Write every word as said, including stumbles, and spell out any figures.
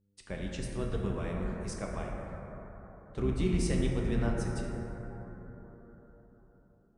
количество добываемых ископаемых. Трудились они по двенадцати.